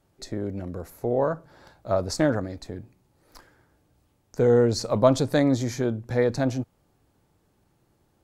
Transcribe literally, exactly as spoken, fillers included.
Etude number four, uh, the snare drum etude. There's a bunch of things you should pay attention to.